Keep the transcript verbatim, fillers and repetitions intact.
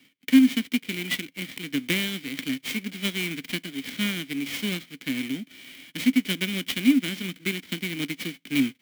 כאן אספתי כלים של איך לדבר ואיך להציג דברים וקצת עריכה וניסוח וכאלו. עשיתי את זה הרבה מאוד שנים ואז במקביל התחלתי ללמוד עיצוב פנים.